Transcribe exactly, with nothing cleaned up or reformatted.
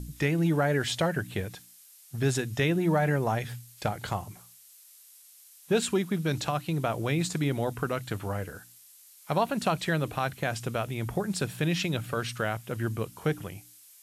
Daily Writer Starter Kit, visit daily writer life dot com. This week we've been talking about ways to be a more productive writer. I've often talked here on the podcast about the importance of finishing a first draft of your book quickly.